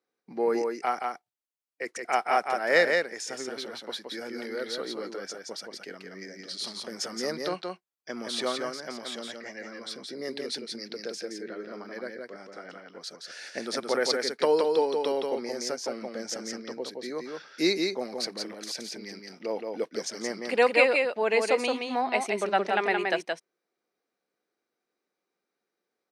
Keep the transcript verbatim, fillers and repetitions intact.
voy, voy a, a, a atraer esas vibraciones positivas del universo y voy a traer esas cosas que quiero en mi vida. Entonces son pensamientos, emociones, emociones que generan los sentimientos, y el sentimiento te hace vibrar de una manera que puedas atraer las cosas. Entonces por eso es que todo, todo, todo comienza con un pensamiento positivo y con observar los sentimientos, los, los pensamientos. Creo que por eso mismo es importante la meditación.